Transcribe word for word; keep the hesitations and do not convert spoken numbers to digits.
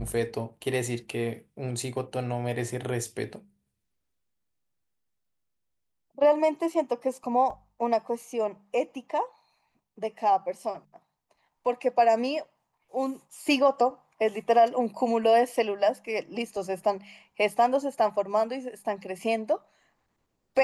un feto, quiere decir que un cigoto no merece respeto. Realmente siento que es como una cuestión ética de cada persona, porque para mí un cigoto es literal un cúmulo de células que, listo, se están gestando, se están formando y se están creciendo,